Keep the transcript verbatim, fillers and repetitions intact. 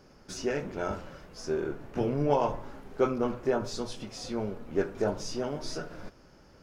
Siècle, hein, pour moi, comme dans le terme science-fiction, il y a le terme science.